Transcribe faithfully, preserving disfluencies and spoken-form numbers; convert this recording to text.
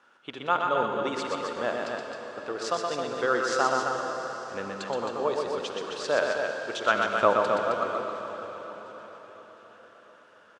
He did not know in the least what they meant, but there was something in the very sound of them, and in the tone of voice in which they were said, which Diamond felt to echo.